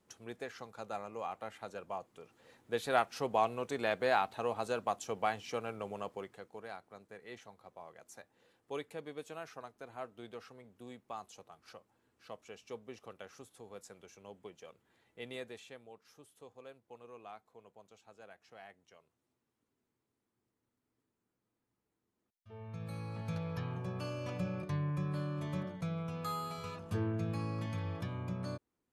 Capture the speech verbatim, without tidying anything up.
মৃতের সংখ্যা দাঁড়ালো আটাশ হাজার বাহাত্তর। দেশের আটশো বাউন্নটি ল্যাবে আঠারো হাজার পাঁচশো বাইশ জনের নমুনা পরীক্ষা করে আক্রান্তের এই সংখ্যা পাওয়া গেছে। পরীক্ষা বিবেচনায় শনাক্তের হার দুই দশমিক দুই পাঁচ শতাংশ। সবশেষ চব্বিশ ঘন্টায় সুস্থ হয়েছেন দুশো নব্বই জন। এ নিয়ে দেশে মোট সুস্থ হলেন পনেরো লাখ উনপঞ্চাশ হাজার একশো এক জন।